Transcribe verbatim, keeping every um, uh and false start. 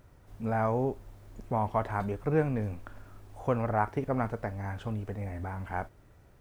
แล้วหมอขอถามอีกเรื่องหนึ่งคนรักที่กำลังจะแต่งงานช่วงนี้เป็นยังไงบ้างครับ